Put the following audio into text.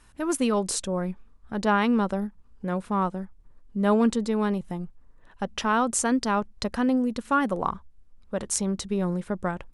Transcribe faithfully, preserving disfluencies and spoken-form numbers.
It was the old story. A dying mother, no father, no one to do anything, a child sent out to cunningly defy the law, but it seemed to be only for bread.